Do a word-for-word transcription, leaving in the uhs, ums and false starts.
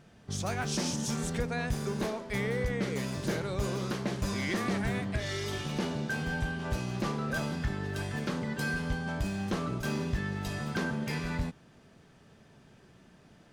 探し続けて動いてる、yeah.